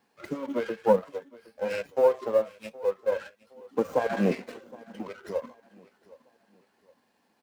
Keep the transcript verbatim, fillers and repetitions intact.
two very important, and four selections for the for submit to withdraw.